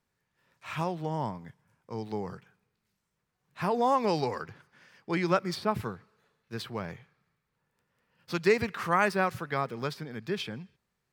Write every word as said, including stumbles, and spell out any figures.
How long, O Lord? How long, O Lord, will you let me suffer this way? So David cries out for God to listen. In addition,